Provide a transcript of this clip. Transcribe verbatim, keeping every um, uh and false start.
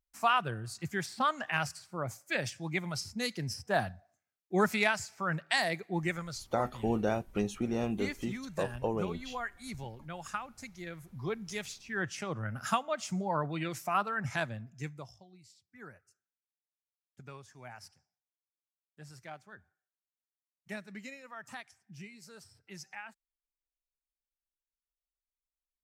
Fathers, if your son asks for a fish, we'll give him a snake instead. Or if he asks for an egg, we'll give him a scorpion. Stockholder Prince William the Fifth you then, of Orange. Though you are evil, know how to give good gifts to your children, how much more will your Father in heaven give the Holy Spirit to those who ask him? This is God's word. Again, at the beginning of our text, Jesus is asking